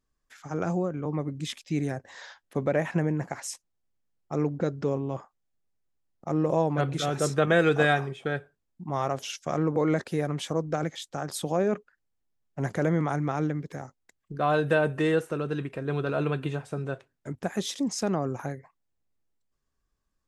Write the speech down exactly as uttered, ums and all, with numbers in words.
على القهوة اللي هو ما بتجيش كتير يعني، فبريحنا منك احسن. قال له بجد والله؟ قال له اه ما طب تجيش ده طب احسن. ده ماله ده يعني؟ مش فاهم. ما اعرفش. فقال له بقول لك ايه، انا مش هرد عليك عشان انت عيل صغير، انا كلامي مع المعلم بتاعك. ده ده قد ايه يا اسطى الواد اللي بيكلمه ده اللي قال له ما تجيش احسن ده؟ بتاع عشرين سنة ولا حاجة.